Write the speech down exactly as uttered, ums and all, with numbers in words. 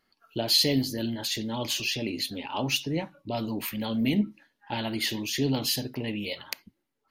L'ascens del nacionalsocialisme a Àustria va dur finalment a la dissolució del Cercle de Viena.